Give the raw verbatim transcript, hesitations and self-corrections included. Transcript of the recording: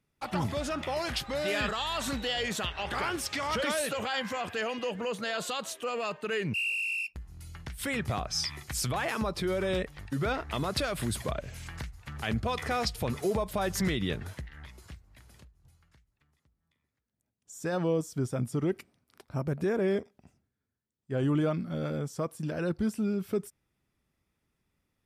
Hat doch bloß einen Ball gespielt. Der Rasen, der ist auch ganz klar gelb. Schießt doch einfach, die haben doch bloß eine Ersatztorwart drin. Fehlpass. Zwei Amateure über Amateurfußball. Ein Podcast von Oberpfalz Medien. Servus, wir sind zurück. Haberdere. Ja, Julian, äh, es hat sich leider ein bisschen verzögert.